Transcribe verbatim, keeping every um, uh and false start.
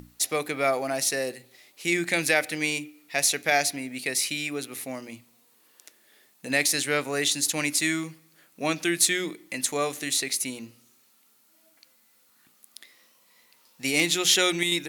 I spoke about when I said, "He who comes after me has surpassed me because he was before me." The next is Revelations twenty-two, one through two, and twelve through sixteen. The angel showed me the